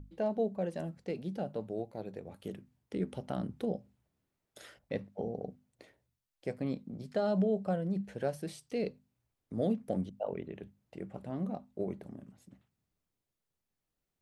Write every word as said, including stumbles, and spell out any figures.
ターボーカルじゃなくて、ギターとボーカルで分けるっていうパターンと、えっと、逆にギターボーカルにプラスして、もう一本ギターを入れるっていうパターンが多いと思いますね。